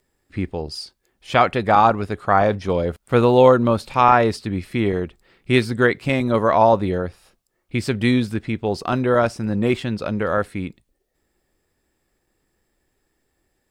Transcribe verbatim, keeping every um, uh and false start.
Peoples, shout to God with a cry of joy, for the Lord Most High is to be feared. He is the great King over all the earth. He subdues the peoples under us and the nations under our feet.